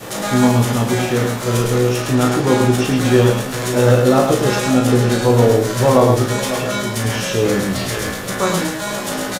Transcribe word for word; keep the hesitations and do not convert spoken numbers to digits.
No, znowu się Szczyna, chyba gdy przyjdzie e, lato, to Szczyna będzie wolał, wolał wybrać niż